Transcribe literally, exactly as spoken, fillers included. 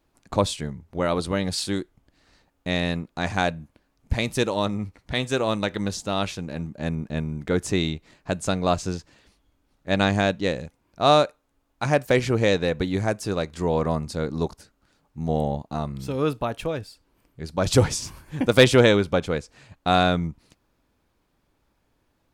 costume where I was wearing a suit and I had painted on painted on like a mustache and, and, and, and goatee, had sunglasses, and I had yeah uh I had facial hair there, but you had to like draw it on so it looked more um so it was by choice. It was by choice. The facial hair was by choice. Um